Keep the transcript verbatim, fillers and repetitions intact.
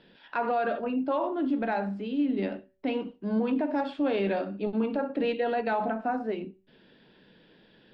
Agora, o entorno de Brasília tem muita cachoeira e muita trilha legal para fazer.